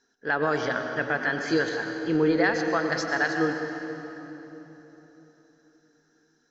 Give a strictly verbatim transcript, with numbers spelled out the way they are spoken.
La boja, la pretensiosa, i moriràs quan gastaràs l'últim.